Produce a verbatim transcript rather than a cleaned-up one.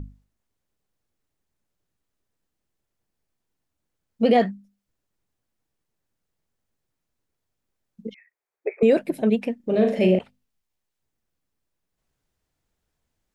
بجد؟ نيويورك في امريكا ولا انا بتهيألي؟